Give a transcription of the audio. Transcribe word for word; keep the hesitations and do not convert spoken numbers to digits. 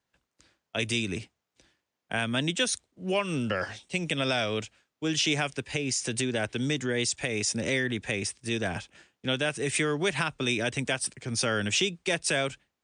ideally. Um, and you just wonder, thinking aloud, will she have the pace to do that, the mid-race pace and the early pace to do that? You know, that if you're with Happily, I think that's the concern. If she gets out